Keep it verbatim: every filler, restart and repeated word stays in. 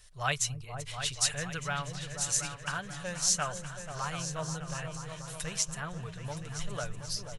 Lighting it, she turned around to see Anne herself lying on the bed, face downward among the pillows.